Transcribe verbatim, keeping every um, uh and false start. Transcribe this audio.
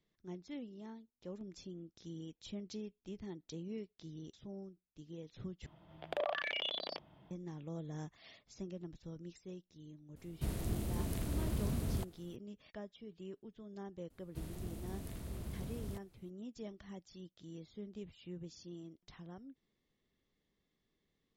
ngan zu yang gyorum ching ki chenji ditan deyu ki song dige chu chu na lo la senge nam so mixe ki ngodu shu la ma gyorum ching ki ni ga chu di uzu na be gebli ni na tari yang thuni jian kha ji ki sun dip shu bi xin chalam